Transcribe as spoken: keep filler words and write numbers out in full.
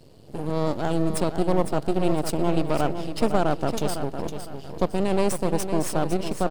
a inițiativelor Partidului Național Liberal. Ce va arăta acest lucru? Că P N L este responsabil și